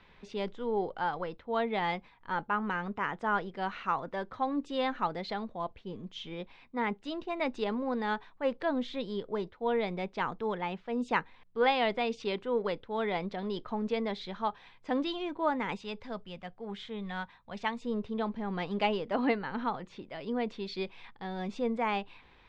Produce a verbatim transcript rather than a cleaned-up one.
协助呃委托人啊、呃、帮忙打造一个好的空间，好的生活品质。那今天的节目呢，会更是以委托人的角度来分享 Blair 在协助委托人整理空间的时候，曾经遇过哪些特别的故事呢？我相信听众朋友们应该也都会蛮好奇的，因为其实呃现在